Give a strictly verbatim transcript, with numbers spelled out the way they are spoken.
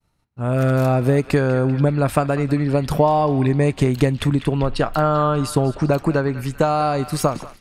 Euh, avec euh, ou même la fin d'année deux mille vingt-trois où les mecs ils gagnent tous les tournois tier un, ils sont au coude à coude avec Vita et tout ça quoi.